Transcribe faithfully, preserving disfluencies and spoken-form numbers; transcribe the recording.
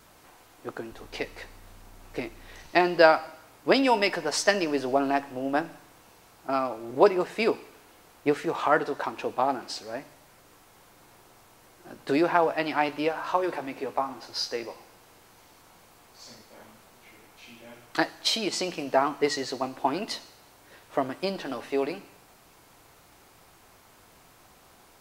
you're going to kick. Okay, and uh, when you make the standing with one leg movement, uh, what do you feel? You feel hard to control balance, right? Uh, do you have any idea how you can make your balance stable? Sink down, chi down. Uh, chi sinking down, this is one point from an internal feeling.